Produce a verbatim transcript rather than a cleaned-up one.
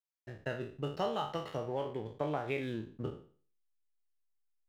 أنت بت بتطلّع طاقتك برضه، بتطلّع غِل ب